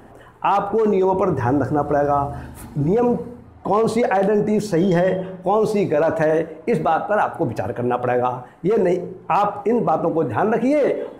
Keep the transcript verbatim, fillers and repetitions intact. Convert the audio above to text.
आपको नियमों पर ध्यान रखना पड़ेगा। नियम कौन सी आइडेंटिटी सही है, कौन सी गलत है, इस बात पर आपको विचार करना पड़ेगा। ये नहीं, आप इन बातों को ध्यान रखिए